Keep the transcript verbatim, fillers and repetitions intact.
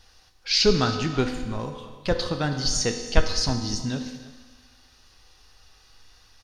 Chemin du Boeuf Mort, quatre-vingt-dix-sept, quatre cent dix-neuf